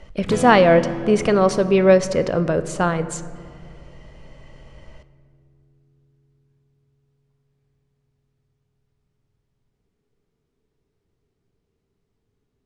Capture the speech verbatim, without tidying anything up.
If desired, these can also be roasted on both sides.